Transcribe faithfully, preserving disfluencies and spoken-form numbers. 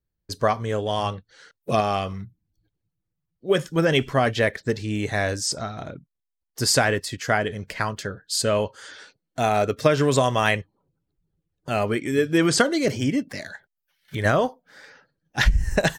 has brought me along um, with with any project that he has uh, decided to try to encounter. So uh, the pleasure was all mine. Uh, we, it, it was starting to get heated there, you know?